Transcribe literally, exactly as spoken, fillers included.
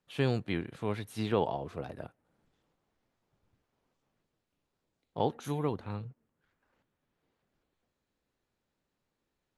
是用比如说是鸡肉熬出来的。哦，猪肉汤。